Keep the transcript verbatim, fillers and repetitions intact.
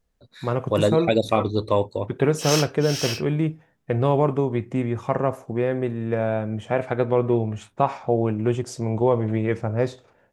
ما انا كنت ولا لسه دي حاجة هقول صعبة التوقع؟ كنت لسه هقول لك كده. انت بتقول لي ان هو برضه بيدي بيخرف وبيعمل آه، مش عارف حاجات برضه مش صح، واللوجيكس من جوه ما بيفهمهاش.